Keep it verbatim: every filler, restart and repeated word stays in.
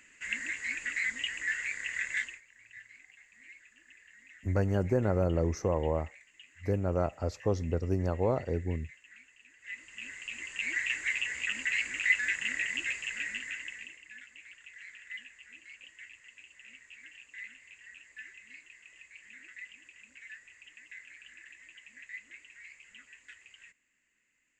Baina dena da lausoagoa, dena da askoz berdinagoa egun.